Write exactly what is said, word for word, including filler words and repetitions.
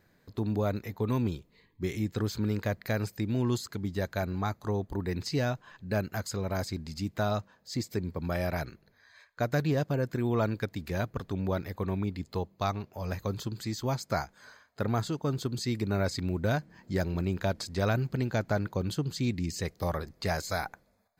pertumbuhan ekonomi, B I terus meningkatkan stimulus kebijakan makro-prudensial dan akselerasi digital sistem pembayaran. Kata dia, pada triwulan ketiga pertumbuhan ekonomi ditopang oleh konsumsi swasta, termasuk konsumsi generasi muda yang meningkat sejalan peningkatan konsumsi di sektor jasa.